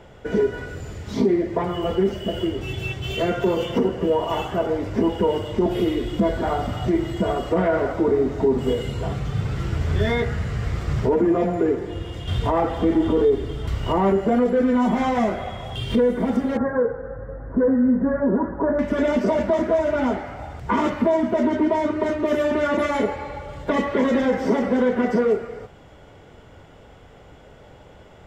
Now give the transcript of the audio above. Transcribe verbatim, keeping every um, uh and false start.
সেই বাংলাদেশটাকে এত ছোট আকারে ছোট চোখে দেখার চিন্তা দয়া করে করবেন না। অবিলম্বে আর দেরি করে আর যেন দেরি না হয়। শেখ হাসিনাকে সেই নিজে হুট করে চলে আসার দরকার না। আপনার তাকে বিমানবন্দরে এনে আবার তত্ত্বাবধায়ক সরকারের কাছে